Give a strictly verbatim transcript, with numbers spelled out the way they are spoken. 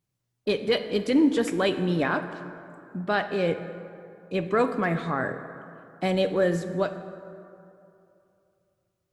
it, it didn't just light me up, but it, it broke my heart. And it was what